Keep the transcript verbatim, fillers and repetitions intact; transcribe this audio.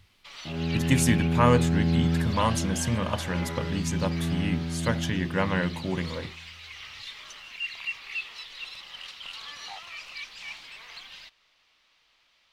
It gives you the power to repeat commands in a single utterance, but leaves it up to you. Structure your grammar accordingly.